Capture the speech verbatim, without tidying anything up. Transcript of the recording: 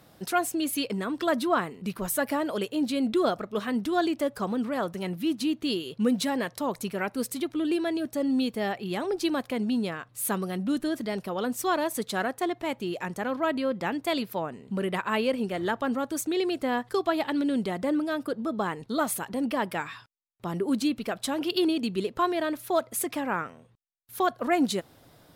Transmisi enam kelajuan dikuasakan oleh enjin dua perpuluhan dua liter Common Rail dengan V G T, menjana tork tiga ratus tujuh puluh lima Newton meter yang menjimatkan minyak, sambungan Bluetooth dan kawalan suara secara telepati antara radio dan telefon, meredah air hingga lapan ratus milimeter, keupayaan menunda dan mengangkut beban, lasak dan gagah. Pandu uji pikap canggih ini di bilik pameran Ford sekarang. Ford Ranger.